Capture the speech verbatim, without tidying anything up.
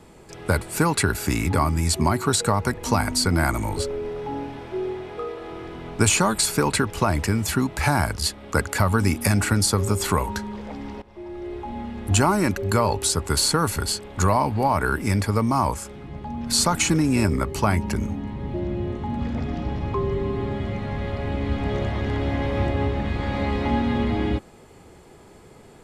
that filter feed on these microscopic plants and animals. The sharks filter plankton through pads that cover the entrance of the throat. Giant gulps at the surface draw water into the mouth, suctioning in the plankton.